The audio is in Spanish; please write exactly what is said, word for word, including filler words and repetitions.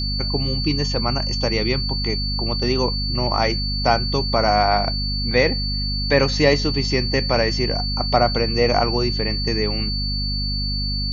como un fin de semana estaría bien, porque como te digo, no hay tanto para ver, pero sí hay suficiente para decir, para aprender algo diferente de un